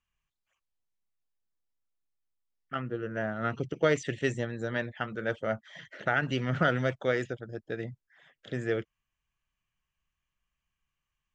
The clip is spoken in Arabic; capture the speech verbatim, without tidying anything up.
الحمد لله، انا كنت كويس في الفيزياء من زمان الحمد لله. ف... فعندي معلومات كويسة في الحتة دي، الفيزياء.